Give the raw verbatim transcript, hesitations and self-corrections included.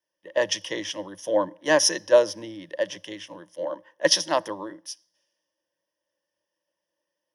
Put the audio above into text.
educational reform. Yes, it does need educational reform. That's just not the roots.